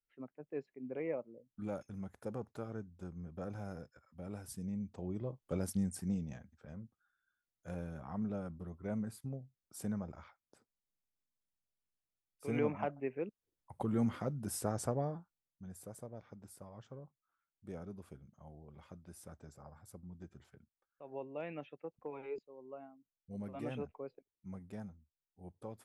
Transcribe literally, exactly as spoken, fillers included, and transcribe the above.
في مكتبة الإسكندرية ولا إيه؟ لا، المكتبة بتعرض بقالها بقالها سنين طويلة، بقالها سنين سنين يعني، فاهم؟ آه عاملة بروجرام اسمه سينما الأحد. كل سينما يوم الأحد حد فيلم. كل يوم حد الساعة سبعة، من الساعة سبعة لحد الساعة عشرة بيعرضوا فيلم، أو لحد الساعة تسعة على حسب مدة الفيلم. طب والله نشاطات كويسة والله يا عم. والله نشاطات ومجانا. كويسة. مجانا. وبتقعد